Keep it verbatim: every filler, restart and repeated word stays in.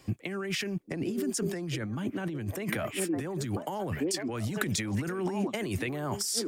aeration, and even some things you might not even think of. They'll do all of it, while you can do literally anything else.